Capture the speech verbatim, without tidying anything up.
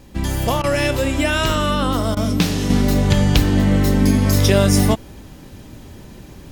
Forever young, just for